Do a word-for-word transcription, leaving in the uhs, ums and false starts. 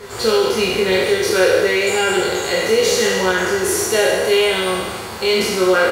total T connectors, but they have an addition one to step down into the